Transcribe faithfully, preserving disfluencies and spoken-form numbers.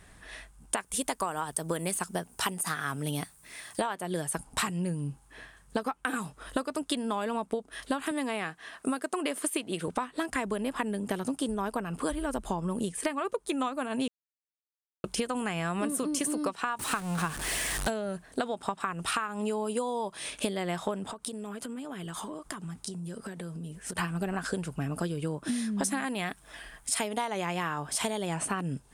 จากที่แต่ก่อนเราอาจจะเบิร์นได้สักแบบพันสามอะไรเงี้ยเราอาจจะเหลือสักพันหนึ่งแล้วก็อ้าวเราก็ต้องกินน้อยลงมาปุ๊บแล้วทำยังไงอ่ะมันก็ต้องเดฟิซิตอีกถูกปะร่างกายเบิร์นได้พันหนึ่งแต่เราต้องกินน้อยกว่านั้นเพื่อที่เราจะผอมลงอีกแสดงว่าเราต้องกินน้อยกว่านั้นอีกสุดที่ตรงไหนอ่ะมันสุดที่สุขภาพพังค่ะเออระบบเผาผลาญพังโยโย่เห็นหลายๆคนพอกินน้อยจนไม่ไหวแล้วเขาก็กลับมากินเยอะกว่าเดิมอีกสุดท้ายมันก็น้ำหนักขึ้นถูกไหมมันก็โยโย่เพราะฉะนั้นอันเนี้ยใช้ไม่ได้ระยะยาวใช้ได้ระยะสั้น